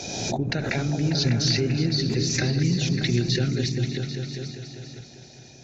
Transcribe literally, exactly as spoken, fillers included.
Executa canvis en celles i pestanyes utilitzant les tecles.